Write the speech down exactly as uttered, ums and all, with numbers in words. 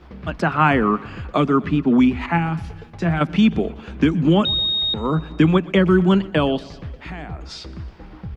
want to hire other people. We have to have people that want more than what everyone else has.